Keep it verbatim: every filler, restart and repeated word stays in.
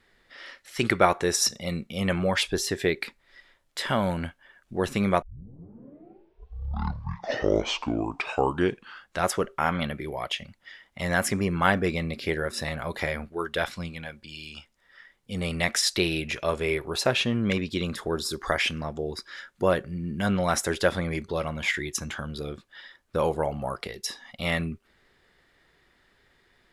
think about this in, in a more specific tone, we're thinking about cost or target. That's what I'm going to be watching. And that's going to be my big indicator of saying, okay, we're definitely going to be in a next stage of a recession, maybe getting towards depression levels. But nonetheless, there's definitely going to be blood on the streets in terms of the overall market. And